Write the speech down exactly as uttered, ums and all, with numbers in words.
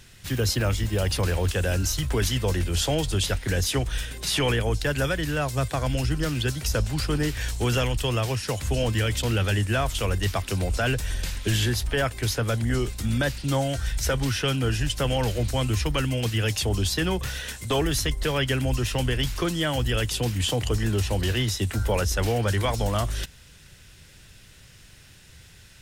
La Sillingie, direction les Rocades à Annecy, Poisy dans les deux sens de circulation sur les Rocades. La vallée de l'Arve, apparemment, Julien nous a dit que ça bouchonnait aux alentours de la Roche-sur-Foron en direction de la vallée de l'Arve sur la départementale. J'espère que ça va mieux maintenant. Ça bouchonne juste avant le rond-point de Chaubalmont en direction de Sénaux. Dans le secteur également de Chambéry, Cognain en direction du centre-ville de Chambéry. C'est tout pour la Savoie. On va aller voir dans l'Ain.